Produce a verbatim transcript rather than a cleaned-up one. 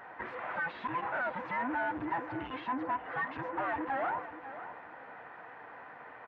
Questioning officer of destinations with conscious mind.